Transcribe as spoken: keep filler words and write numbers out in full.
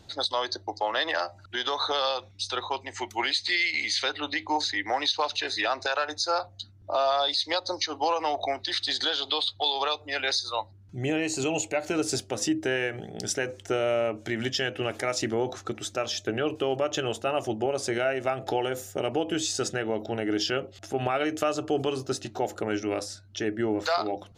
с новите попълнения. Дойдоха страхотни футболисти, и Светло Диков, и Мони Славчев, и Анте Ралица. А, и смятам, че отбора на Локомотив ще изглежда доста по-добре от миналия сезон. Миналия сезон успяхте да се спасите след а, привличането на Краси Белоков като старши треньор. Той обаче не остана в отбора. Сега Иван Колев. Работил си с него, ако не греша. Помага ли това за по-бързата стиковка между вас, че е бил в да, Локото?